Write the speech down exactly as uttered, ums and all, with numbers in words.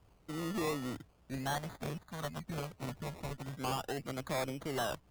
We hear you. United States Court of Appeals and the Court is not open according to law.